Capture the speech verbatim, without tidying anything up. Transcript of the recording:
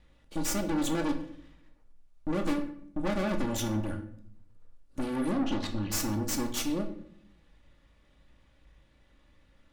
He said to his mother, "Mother, what are those yonder?" "They are angels, my son," said she.